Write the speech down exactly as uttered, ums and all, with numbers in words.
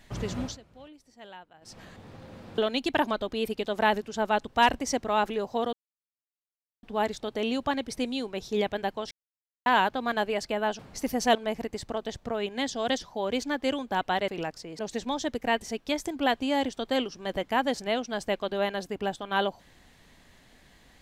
σε πόλεις της Ελλάδας. Στη Θεσσαλονίκη πραγματοποιήθηκε το βράδυ του Σαββάτου πάρτι σε προαύλιο χώρο του Αριστοτελείου Πανεπιστημίου με χίλια πεντακόσια άτομα να διασκεδάζουν στη Θεσσαλονίκη μέχρι τις πρώτες πρωινές ώρες χωρίς να τηρούν τα απαραίτητα φύλαξη. Ο στισμός επικράτησε και στην πλατεία Αριστοτέλους με δεκάδες νέους να στέκονται ο ένας δίπλα στον άλλο.